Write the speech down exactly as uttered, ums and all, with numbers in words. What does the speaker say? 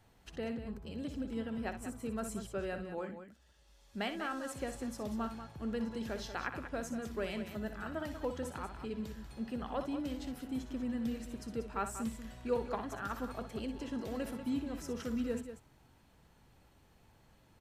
stellen und endlich mit ihrem Herzensthema sichtbar werden wollen. Mein Name ist Kerstin Sommer und wenn du dich als starke Personal Brand von den anderen Coaches abheben und genau die Menschen für dich gewinnen willst, die zu dir passen, jo, ganz einfach, authentisch und ohne Verbiegen auf Social Media